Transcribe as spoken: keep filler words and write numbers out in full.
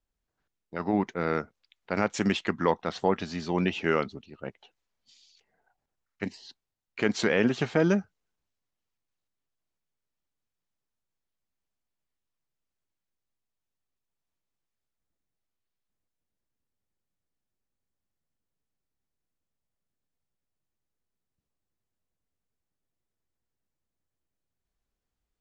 Ja gut, äh, dann hat sie mich geblockt. Das wollte sie so nicht hören, so direkt. Kennst, kennst du ähnliche Fälle?